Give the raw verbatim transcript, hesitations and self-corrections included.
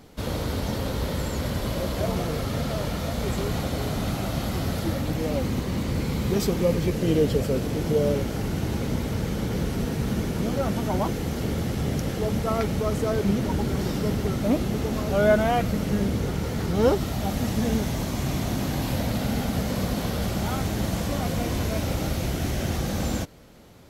Deixa eu ver onde eu pirei, chefe. Não, não, não, calma. Vamos dar quase a minha para comer. Olha, né? Hã?